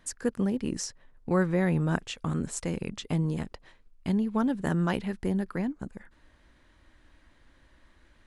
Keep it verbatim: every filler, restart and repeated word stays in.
Good ladies were very much on the stage, and yet any one of them might have been a grandmother.